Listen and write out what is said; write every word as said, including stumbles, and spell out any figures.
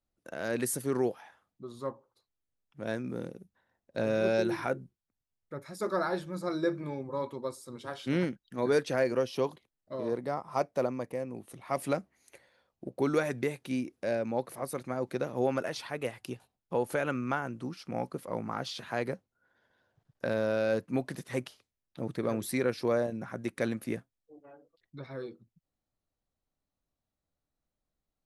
آه لسه في الروح. بالظبط. فاهم. آه برضه لحد. كانت تحسه كان عايش مثلا لابنه ومراته بس مش عايش لحد. امم هو بيقولش حاجه، يروح الشغل اه. ويرجع. حتى لما كانوا في الحفله وكل واحد بيحكي آه مواقف حصلت معاه وكده، هو ما لقاش حاجه يحكيها. هو فعلا ما عندوش مواقف او معاش حاجه آه ممكن تتحكي او تبقى ايوه مثيره شويه ان حد يتكلم فيها. ده حقيقي.